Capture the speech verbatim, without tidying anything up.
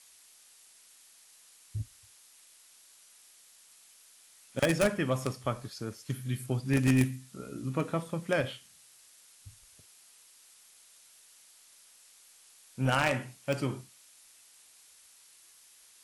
Ja, ich sag dir, was das Praktischste ist. Die, die, die, die, die Superkraft von Flash. Nein, also